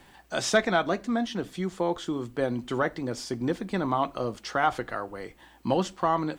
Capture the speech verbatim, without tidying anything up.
Uh, second, I'd like to mention a few folks who have been directing a significant amount of traffic our way. Most prominent